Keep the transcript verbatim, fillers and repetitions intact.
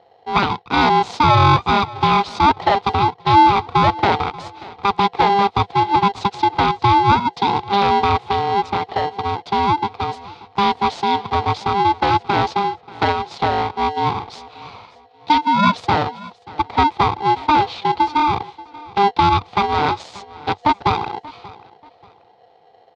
Now, I'm sure that you're so confident in your confidence that because of the three hundred sixty-five day warranty, and my friends are confident too because they've received over seventy-five thousand five-star reviews. Give yourself the comfort and refresh you deserve, and get it from us at the